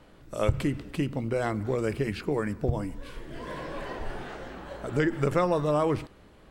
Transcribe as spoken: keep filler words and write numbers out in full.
uh, keep keep them down where they can't score any points. the, the fellow that I was